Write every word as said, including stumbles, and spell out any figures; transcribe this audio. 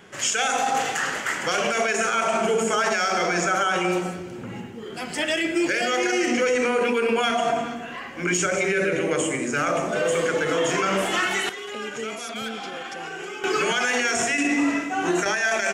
Sha bangaweza atu kufanya akaweza hanyu eno akazinjoi maudungoni mwatu mrishangilia tetu waswili za hatu kasoka katika uzima Mwana nyasi ukaya